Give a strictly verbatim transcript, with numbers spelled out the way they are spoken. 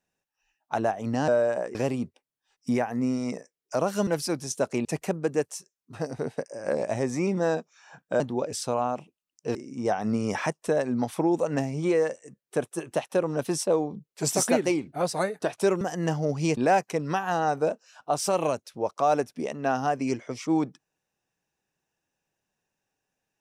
على عناد غريب، يعني رغم نفسه تستقيل تكبدت هزيمة وإصرار، يعني حتى المفروض أنها هي تحترم نفسها وتستقيل. آه صحيح. تحترم أنه هي، لكن مع هذا أصرت وقالت بأن هذه الحشود